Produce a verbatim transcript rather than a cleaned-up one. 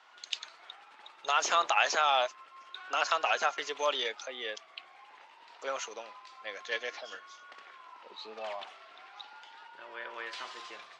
拿枪打一下，拿枪打一下飞机玻璃可以不用手动，那个直接直接开门。我知道啊。那我也我也上飞机了。